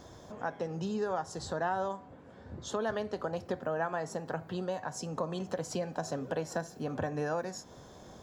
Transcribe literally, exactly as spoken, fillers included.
atendido, asesorado solamente con este programa de Centros PYME a cinco mil trescientas empresas y emprendedores